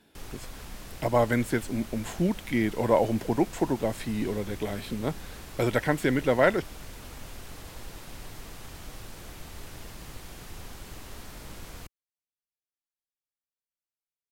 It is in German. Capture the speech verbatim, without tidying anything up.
Aber wenn es jetzt um, um Food geht oder auch um Produktfotografie oder dergleichen, ne? Also da kannst du ja mittlerweile